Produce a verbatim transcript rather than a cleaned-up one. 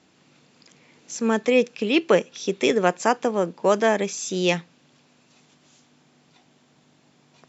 смотреть клипы хиты двадцатого года россия